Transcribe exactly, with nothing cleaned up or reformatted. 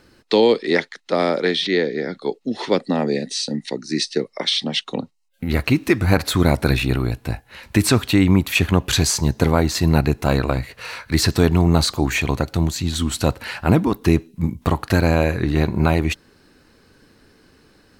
to, jak ta režie je jako úchvatná věc, jsem fakt zjistil až na škole. Jaký typ herců rád režírujete? Ty, co chtějí mít všechno přesně, trvají si na detailech. Když se to jednou naskoušelo, tak to musí zůstat. A nebo ty, pro které je na jevišti?